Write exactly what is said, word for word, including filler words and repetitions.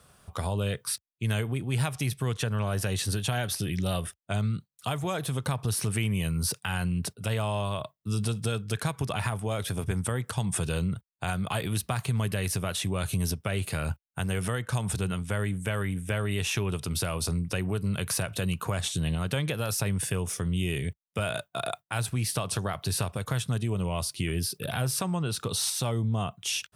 alcoholics. You know, we, we have these broad generalizations, which I absolutely love. Um, I've worked with a couple of Slovenians, and they are the the the, the couple that I have worked with have been very confident. Um, I, it was back in my days of actually working as a baker, and they were very confident and very, very, very assured of themselves, and they wouldn't accept any questioning. And I don't get that same feel from you. But uh, as we start to wrap this up, a question I do want to ask you is, as someone that's got so much